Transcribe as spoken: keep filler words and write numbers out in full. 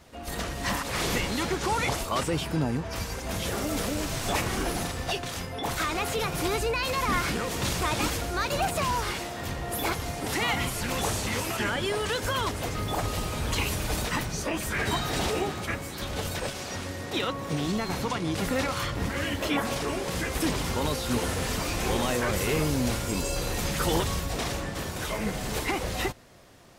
全力攻撃。風邪ひくなよ。話が通じないならただ無理でしょう。左右ルコよっ、みんながそばにいてくれるわ。この種目お前は永遠に来る。こう